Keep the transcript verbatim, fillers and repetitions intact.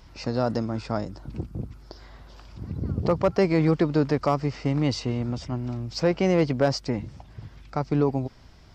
शहजाद अहमद शाहिद तो पता है कि यूट्यूब के उत्ते काफ़ी फेमस है, मसलन सराइकियां दे विच बेस्ट है, काफ़ी लोगों को